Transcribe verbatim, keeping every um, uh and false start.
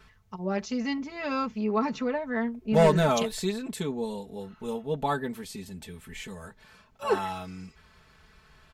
I'll watch season two if you watch whatever. You well, no, tip. season two we'll we'll we'll we'll bargain for season two for sure. Um,